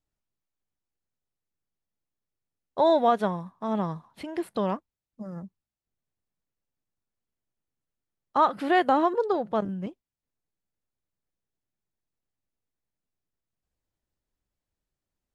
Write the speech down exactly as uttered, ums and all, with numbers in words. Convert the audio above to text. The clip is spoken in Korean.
어, 맞아. 알아. 생겼더라? 응. 아, 그래? 나 한 번도 못 봤는데?